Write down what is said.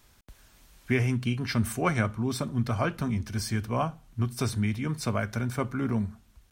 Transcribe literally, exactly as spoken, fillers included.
Wer hingegen schon vorher bloß an Unterhaltung interessiert war, nutzt das Medium zur weiteren Verblödung.